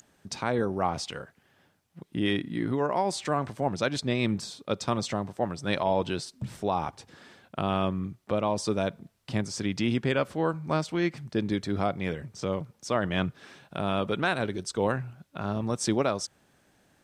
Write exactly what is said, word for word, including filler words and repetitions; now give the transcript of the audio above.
entire roster, you, you, who are all strong performers. I just named a ton of strong performers, and they all just flopped. Um, but also that Kansas City D he paid up for last week didn't do too hot neither. So sorry, man. Uh, but Matt had a good score. Um, let's see what else.